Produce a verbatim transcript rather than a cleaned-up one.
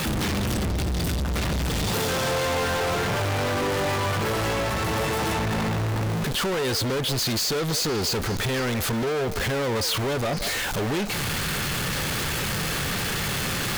Victoria's emergency services are preparing for more perilous weather. A week